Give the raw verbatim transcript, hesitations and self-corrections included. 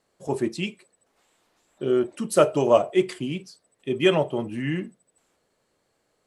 prophétique, euh, toute sa Torah écrite, et bien entendu,